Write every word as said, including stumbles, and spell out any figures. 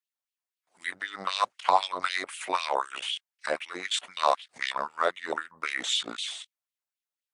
We do not pollinate flowers, at least not on a regular basis.